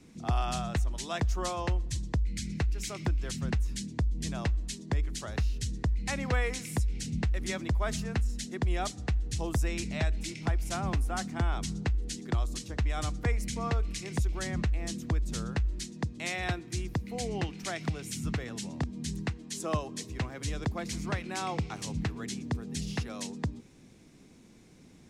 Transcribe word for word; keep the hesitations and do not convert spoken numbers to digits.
uh, some electro, just something different, you know, make it fresh. Anyways, if you have any questions, hit me up, Jose at deep pipe sounds dot com. You can also check me out on Facebook, Instagram, and Twitter, and the full track list is available. So if you don't have any other questions right now, I hope you're ready for this show.